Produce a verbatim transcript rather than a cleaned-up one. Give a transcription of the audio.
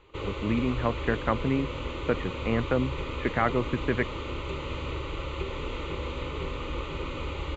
with leading healthcare companies such as Anthem, Chicago Pacific